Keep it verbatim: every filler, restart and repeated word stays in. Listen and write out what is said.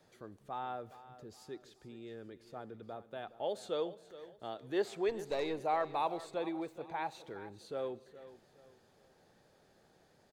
from five to six p.m. Excited about that. Also, uh, this Wednesday is our Bible study with the pastor. And so